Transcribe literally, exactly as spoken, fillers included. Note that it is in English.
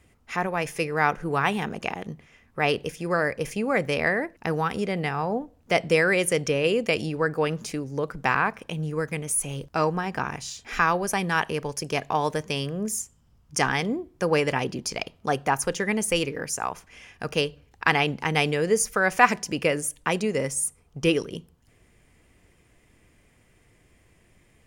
How do I figure out who I am again, right? If you are, if you are there, I want you to know that there is a day that you are going to look back and you are going to say, oh my gosh, how was I not able to get all the things done the way that I do today? Like, that's what you're going to say to yourself. Okay. And I, and I know this for a fact because I do this daily.